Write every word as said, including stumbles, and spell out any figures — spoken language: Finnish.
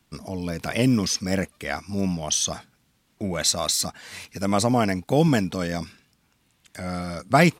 olleita ennusmerkkejä muun muassa U S A:ssa. Ja tämä samainen kommentoija ö, väitti